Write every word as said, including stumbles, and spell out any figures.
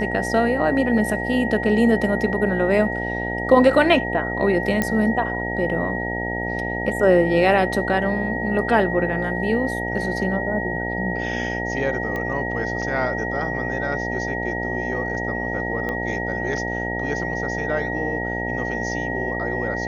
se casó y, ay, mira el mensajito, qué lindo, tengo tiempo que no lo veo. Como que conecta, obvio, tiene sus ventajas, pero eso de llegar a chocar un, un local por ganar views, eso sí no lo haría. Cierto, no, pues, o sea, de todas maneras, yo sé que tú y yo estamos de acuerdo que tal vez pudiésemos hacer algo inofensivo, algo gracioso.